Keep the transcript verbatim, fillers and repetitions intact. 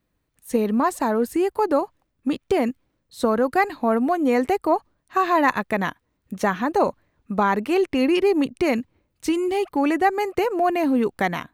ᱥᱮᱨᱢᱟ ᱥᱟᱬᱮᱥᱤᱭᱟᱹ ᱠᱚᱫᱚ ᱢᱤᱫᱴᱟᱝ ᱥᱚᱨᱚᱜᱟᱱ ᱦᱚᱲᱢᱚ ᱧᱮᱞ ᱛᱮᱠᱚ ᱦᱟᱦᱟᱲᱟᱜ ᱟᱠᱟᱱᱟ ᱡᱟᱦᱟᱸ ᱫᱚ ᱵᱟᱨᱜᱮᱞ ᱴᱤᱲᱤᱡ ᱨᱮ ᱢᱤᱫᱴᱟᱝ ᱪᱤᱱᱦᱟᱹᱭ ᱠᱩᱞ ᱮᱫᱟ ᱢᱮᱱᱛᱮ ᱢᱚᱱᱮ ᱦᱩᱭᱩᱜ ᱠᱟᱱᱟ ᱾